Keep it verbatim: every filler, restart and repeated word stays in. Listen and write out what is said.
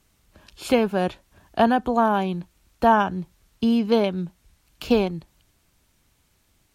Llyfr, yn y blaen, dan, i ddim, cyn.